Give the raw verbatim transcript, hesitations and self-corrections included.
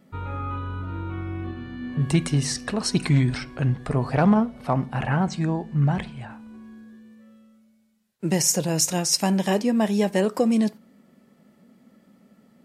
Dit is Klassikuur, een programma van Radio Maria. Beste luisteraars van Radio Maria, welkom in het